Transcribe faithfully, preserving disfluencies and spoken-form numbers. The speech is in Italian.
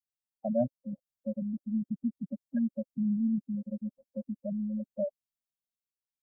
Adesso sarebbe finito tutti per sempre a quei minuti avrebbe portato i cani nelle feste.